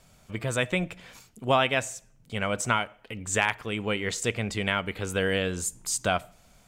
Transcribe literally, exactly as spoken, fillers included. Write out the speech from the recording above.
Because I think, well, I guess, you know, it's not exactly what you're sticking to now because there is stuff